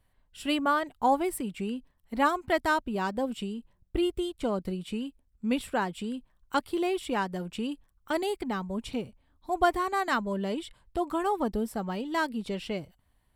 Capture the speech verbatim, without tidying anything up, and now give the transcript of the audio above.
શ્રીમાન ઔવેસીજી, રામપ્રતાપ યાદવજી, પ્રીતિ ચૌધરીજી, મિશ્રાજી, અખિલેશ યાદવજી, અનેક નામો છે, હું બધાના નામો લઈશ તો ઘણો વધુ સમય લાગી જશે.